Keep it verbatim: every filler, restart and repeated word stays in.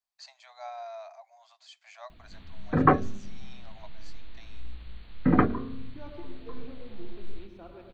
assim, de jogar alguns outros tipos de jogos, por exemplo, um FPSzinho, alguma coisa assim, tem... Pior que eu já joguei muito assim, sabe?